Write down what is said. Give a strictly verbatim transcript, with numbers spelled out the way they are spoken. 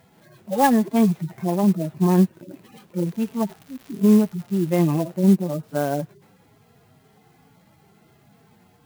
台湾的三十台湾的man perché tu non ti si vengono attento a